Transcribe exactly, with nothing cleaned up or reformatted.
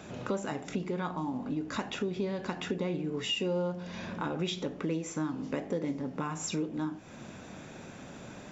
Because I figured out, oh, you cut through here, cut through there, you sure uh, reach the place uh, better than the bus route. Uh.